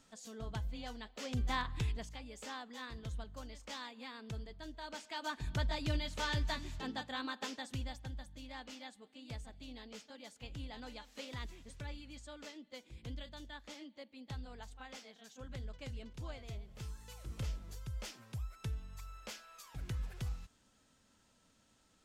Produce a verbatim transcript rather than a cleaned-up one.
Solo vacía una cuenta, las calles hablan, los balcones callan, donde tanta vascava, batallones faltan, tanta trama, tantas vidas, tantas tiraviras, boquillas atinan, historias que hilan o ya filan, spray disolvente, entre tanta gente, pintando las paredes, resuelven lo que bien pueden.